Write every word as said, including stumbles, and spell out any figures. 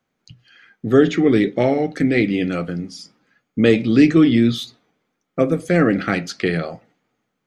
Virtually all Canadian ovens make legal use of the Fahrenheit scale.